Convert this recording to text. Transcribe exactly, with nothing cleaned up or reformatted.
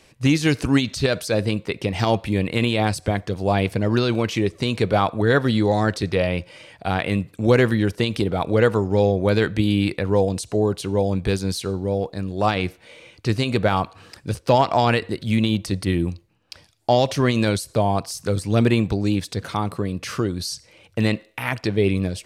These are three tips I think that can help you in any aspect of life. And I really want you to think about wherever you are today uh, and whatever you're thinking about, whatever role, whether it be a role in sports, a role in business, or a role in life, to think about the thought audit that you need to do, altering those thoughts, those limiting beliefs to conquering truths, and then activating those